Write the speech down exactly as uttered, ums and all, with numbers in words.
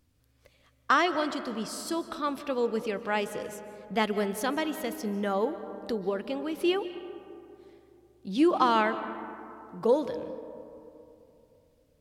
I want you to be so comfortable with your prices that when somebody says no to working with you, you are golden.